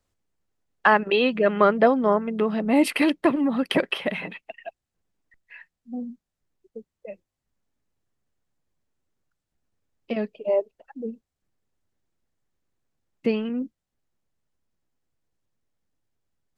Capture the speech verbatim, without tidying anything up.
Amiga, manda o nome do remédio que ele tomou que eu quero. Hum, Eu quero saber. Sim,